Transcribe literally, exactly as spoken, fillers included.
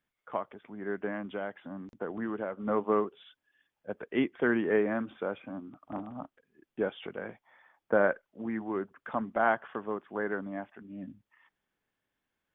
caucus leader, Darren Jackson, that we would have no votes at the eight thirty a.m. session uh, yesterday, that we would come back for votes later in the afternoon.